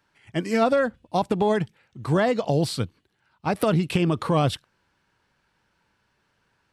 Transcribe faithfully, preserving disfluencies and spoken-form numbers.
And the other off the board, Greg Olsen. I thought he came across